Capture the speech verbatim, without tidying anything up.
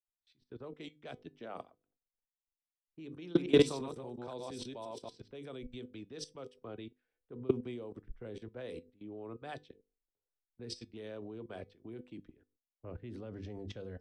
She says, okay, you got the job. He immediately gets on the phone, calls his boss, and says, they're going to give me this much money to move me over to Treasure Bay. Do you want to match it? They said, yeah, we'll match it. We'll keep you. Well, he's leveraging each other.